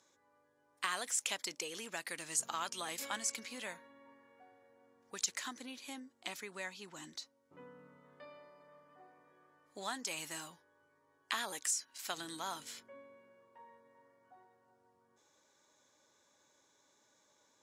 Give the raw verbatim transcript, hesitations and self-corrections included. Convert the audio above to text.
Alex kept a daily record of his odd life on his computer, which accompanied him everywhere he went. One day, though, Alex fell in love.